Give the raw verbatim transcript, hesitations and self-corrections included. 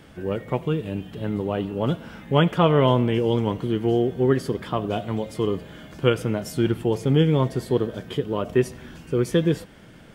work properly and, and the way you want it. We won't cover on the all-in-one because we've all already sort of covered that and what sort of person that's suited for. So moving on to sort of a kit like this. So we said this